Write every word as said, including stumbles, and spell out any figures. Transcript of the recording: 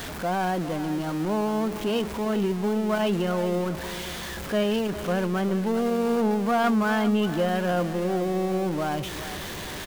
Kadal memo ke kolbu ayod kai perman bu wa mani garabu wa